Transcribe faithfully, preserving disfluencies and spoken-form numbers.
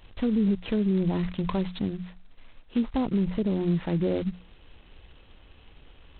Toby had cured me of asking questions. He stopped me fiddling if I did.